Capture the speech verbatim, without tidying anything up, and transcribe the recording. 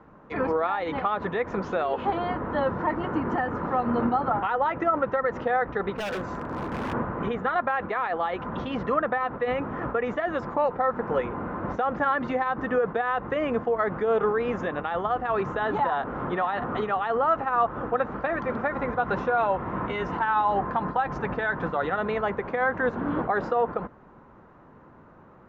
Right, he contradicts himself. He hid the pregnancy test from the mother. I like Dylan McDermott's character because he's not a bad guy. Like, he's doing a bad thing, but he says this quote perfectly. Sometimes you have to do a bad thing for a good reason, and I love how he says yeah. that. You know, I you know I love how one of the favorite things, favorite things about the show is how complex the characters are. You know what I mean? Like the characters mm-hmm. are so complex.